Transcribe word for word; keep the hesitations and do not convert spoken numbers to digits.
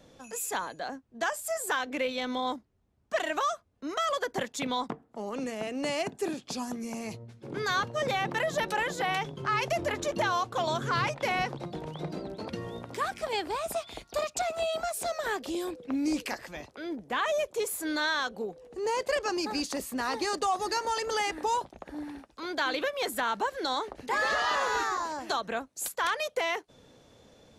Sada, da se zagrejemo. Prvo, malo da trčimo. O ne, ne trčanje. Napolje, brže, brže. Ajde, trčite okolo, hajde. Kakve veze trčanje ima sa magijom? Nikakve. Daje ti snagu. Ne treba mi više snage od ovoga, molim lepo. Da li vam je zabavno? Da! Dobro, stanite.